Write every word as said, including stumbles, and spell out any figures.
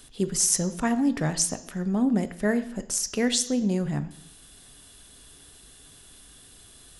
He was so finely dressed that for a moment Fairyfoot scarcely knew him.